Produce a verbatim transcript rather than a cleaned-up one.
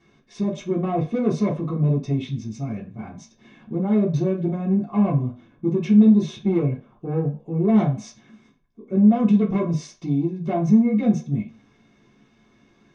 Such were my philosophical meditations as I advanced, when I observed a man in armour, with a tremendous spear or, or lance, and mounted upon a steed, advancing against me.